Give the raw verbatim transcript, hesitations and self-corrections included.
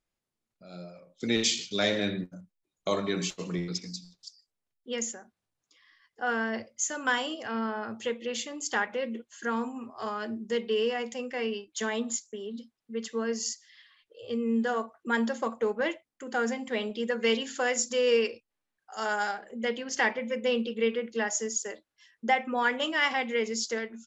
uh, finish line in All India Institute of Medical Sciences? Yes, sir. Uh, so my uh, preparation started from uh, the day I think I joined Speed, which was in the month of October two thousand twenty, the very first day uh, that you started with the integrated classes, sir. That morning I had registered